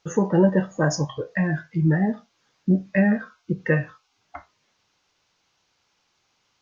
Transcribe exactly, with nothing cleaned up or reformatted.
font à l'interface entre air et mer ou air et terre.